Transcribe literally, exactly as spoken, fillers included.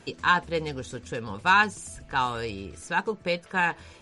A pre nego što čujemo vas, kao i svakog petka,